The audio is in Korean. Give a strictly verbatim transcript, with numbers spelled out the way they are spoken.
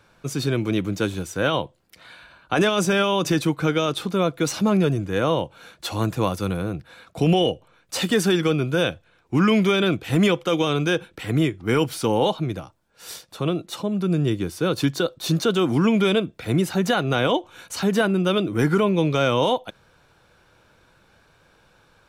쓰시는 분이 문자 주셨어요. 안녕하세요. 제 조카가 초등학교 삼 학년인데요. 저한테 와서는 고모, 책에서 읽었는데 울릉도에는 뱀이 없다고 하는데 뱀이 왜 없어? 합니다. 저는 처음 듣는 얘기였어요. 진짜 진짜 저 울릉도에는 뱀이 살지 않나요? 살지 않는다면 왜 그런 건가요?